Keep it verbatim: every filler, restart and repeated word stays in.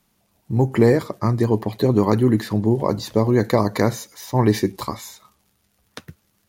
Mauclerc, un des reporters de Radio Luxembourg, a disparu à Caracas sans laisser de traces.